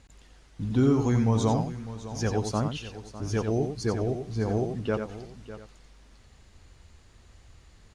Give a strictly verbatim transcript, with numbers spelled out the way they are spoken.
deux rue Mauzan, zéro cinq, zéro zéro zéro Gap.